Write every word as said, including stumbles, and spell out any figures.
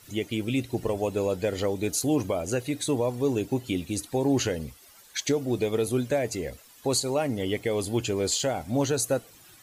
який влітку проводила Держаудитслужба, зафіксував велику кількість порушень. Що буде в результаті? Посилання, яке озвучили США, може стати